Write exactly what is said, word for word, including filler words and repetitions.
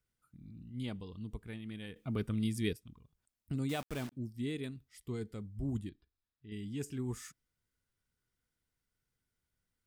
не было. Ну, по крайней мере, об этом неизвестно было. Но я прям уверен, что это будет. И если уж